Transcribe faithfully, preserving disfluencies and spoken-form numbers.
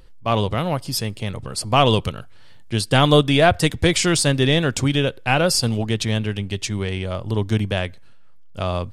Bottle opener. I don't know why I keep saying can opener. It's a bottle opener. Just download the app, take a picture, send it in, or tweet it at us, and we'll get you entered and get you a uh, little goodie bag uh,